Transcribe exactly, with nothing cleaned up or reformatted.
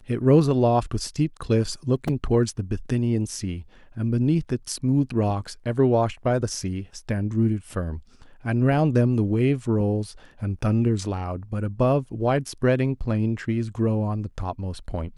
It rose aloft with steep cliffs looking towards the Bithynian Sea, and beneath its smooth rocks, ever washed by the sea, stand rooted firm. And round them the wave rolls and thunders loud, but above, wide-spreading plane trees grow on the topmost point.